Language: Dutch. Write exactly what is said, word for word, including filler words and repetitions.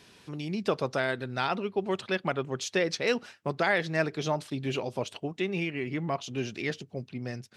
manier niet dat dat daar de nadruk op wordt gelegd, maar dat wordt steeds heel... Want daar is Nelleke Zandvliet dus alvast goed in. Hier, hier mag ze dus het eerste compliment